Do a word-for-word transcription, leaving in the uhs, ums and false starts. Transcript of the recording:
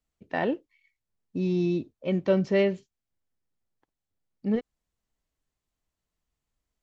y tal. Y entonces, no